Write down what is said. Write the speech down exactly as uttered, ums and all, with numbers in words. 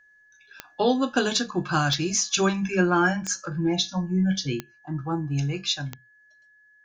All the political parties joined the Alliance of National Unity and won the election.